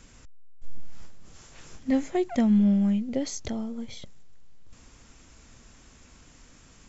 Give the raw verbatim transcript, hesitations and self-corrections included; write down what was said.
давай домой досталось